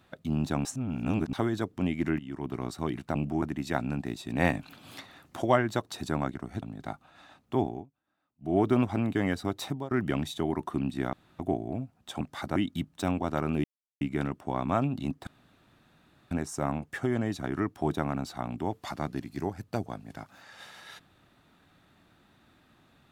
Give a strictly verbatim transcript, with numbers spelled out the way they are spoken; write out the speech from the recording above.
인정 쓰는 사회적 분위기를 이유로 들어서 일단 모아들이지 않는 대신에 포괄적 제정하기로 했습니다. 또 모든 환경에서 체벌을 명시적으로 금지하고 정파의 입장과 다른 의견을 포함한 인터넷상 표현의 자유를 보장하는 사항도 받아들이기로 했다고 합니다.